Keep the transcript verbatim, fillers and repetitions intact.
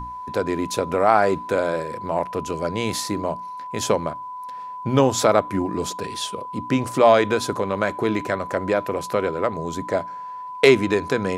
di Richard Wright, è morto giovanissimo, insomma non sarà più lo stesso. I Pink Floyd, secondo me, quelli che hanno cambiato la storia della musica, evidentemente